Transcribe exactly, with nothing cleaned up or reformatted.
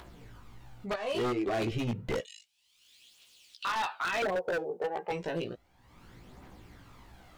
Right? Like, like he did. I I also that I think that he was